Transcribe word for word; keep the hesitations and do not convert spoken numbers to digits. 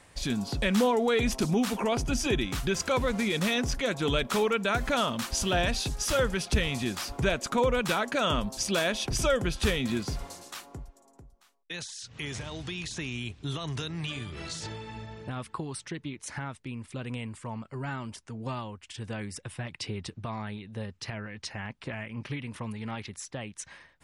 and more ways to move across the city. Discover the enhanced schedule at coda.com slash service changes. That's coda.com slash service changes. This is L B C London News. Now, of course, tributes have been flooding in from around the world to those affected by the terror attack, uh, including from the United States.